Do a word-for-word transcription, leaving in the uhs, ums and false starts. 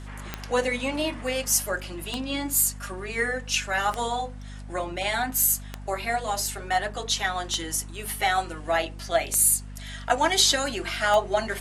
Whether you need wigs for convenience, career, travel, romance, or hair loss from medical challenges, you've found the right place. I want to show you how wonderful